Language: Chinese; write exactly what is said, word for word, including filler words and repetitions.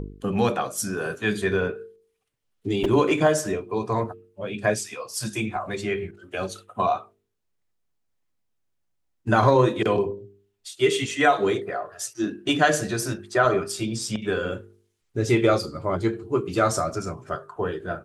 本末倒置了，就觉得你如果一开始有沟通好，或一开始有制定好那些评分标准的话，然后有也许需要微调，可是一开始就是比较有清晰的那些标准的话，就不会比较少这种反馈这样。